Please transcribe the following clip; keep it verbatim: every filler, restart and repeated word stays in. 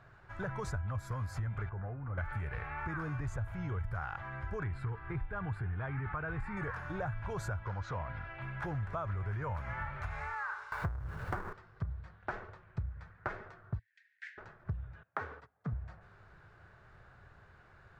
Las cosas no son siempre como uno las quiere, pero el desafío está. Por eso estamos en el aire para decir las cosas como son. Con Pablo de León.